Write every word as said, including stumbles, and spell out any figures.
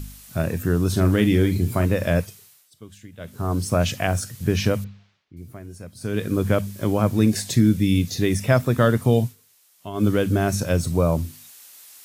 Uh, if you're listening on radio, you can find it at spokestreet.com slash askbishop. You can find this episode and look up, and we'll have links to the Today's Catholic article on the Red Mass as well.